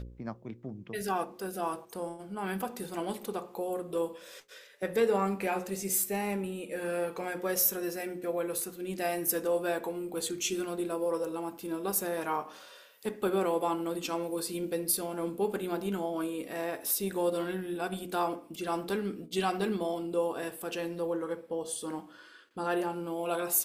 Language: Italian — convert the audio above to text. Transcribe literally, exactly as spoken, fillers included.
fino a quel punto. Esatto, esatto. No, ma infatti sono molto d'accordo e vedo anche altri sistemi, eh, come può essere ad esempio quello statunitense, dove comunque si uccidono di lavoro dalla mattina alla sera e poi però vanno, diciamo così, in pensione un po' prima di noi e si godono il- la vita girando il, girando il mondo e facendo quello che possono. Magari hanno la classica